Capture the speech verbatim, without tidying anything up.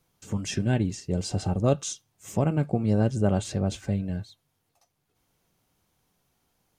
Els funcionaris i els sacerdots foren acomiadats de les seves feines.